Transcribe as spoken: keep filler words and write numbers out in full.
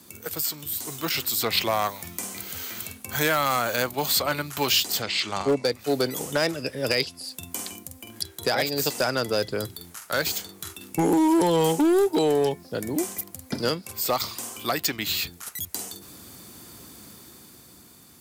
etwas um, um Büsche zu zerschlagen. Ja, er muss einen Busch zerschlagen. Oben, oben, oh, nein, rechts. Der Eingang ist auf der anderen Seite. Echt? Hugo, Hugo. Na nu? Ne? Sag, leite mich.